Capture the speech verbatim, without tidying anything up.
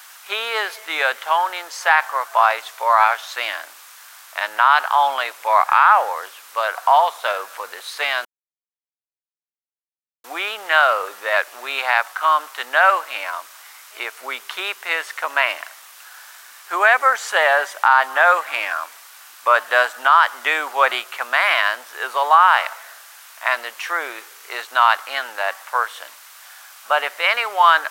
He is the atoning sacrifice for our sin, and not only for ours, but also for the sin. We know that we have come to know him if we keep his command. Whoever says, I know him, but does not do what he commands is a liar, and the truth is not in that person. But if anyone